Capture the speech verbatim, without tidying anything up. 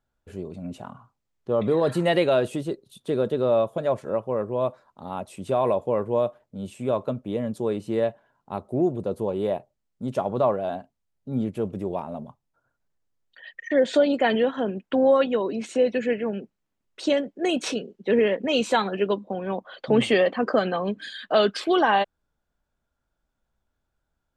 是有影响，对吧？比如说今天这个学习这个这个换教室，或者说啊取消了，或者说你需要跟别人做一些啊 group 的作业，你找不到人，你这不就完了吗？是，所以感觉很多有一些就是这种偏内倾，就是内向的这个朋友同嗯学，他可能呃出来